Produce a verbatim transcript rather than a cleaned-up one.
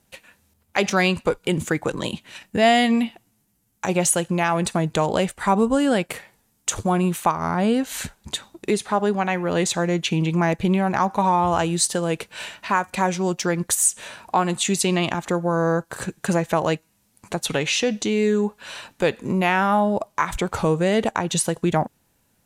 I drank, but infrequently. Then I guess like now into my adult life, probably like twenty-five is probably when I really started changing my opinion on alcohol. I used to like have casual drinks on a Tuesday night after work because I felt like that's what I should do. But now after COVID, I just like, we don't,